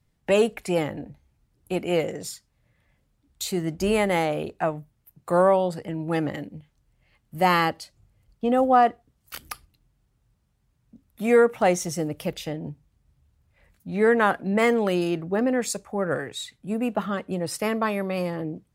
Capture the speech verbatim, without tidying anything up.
baked in it is to the D N A of girls and women that, you know what, your place is in the kitchen. You're not, men lead, women are supporters. You be behind, you know, stand by your man.